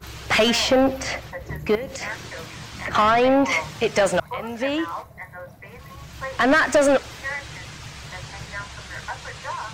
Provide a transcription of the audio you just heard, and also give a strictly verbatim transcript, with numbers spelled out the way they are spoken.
patient, good, kind, it does not envy, and that doesn't